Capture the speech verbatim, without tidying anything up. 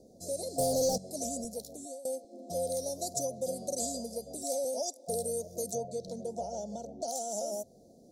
तेरे नैन लकलीन जट्टिए तेरे लेंदे चोबर ड्रीम जट्टिए ओ तेरे उत्ते जोगे पिंड वाला मरदा